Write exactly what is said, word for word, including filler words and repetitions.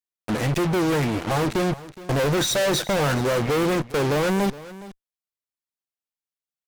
entered the ring, honking an oversized horn while waiting forlornly